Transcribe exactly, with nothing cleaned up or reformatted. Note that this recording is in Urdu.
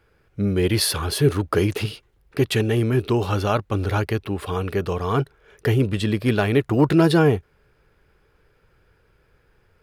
میری سانسیں رک گئی تھیں کہ چنئی میں دو ہزار پندرہ کے طوفان کے دوران کہیں بجلی کی لائنیں ٹوٹ نہ جائیں۔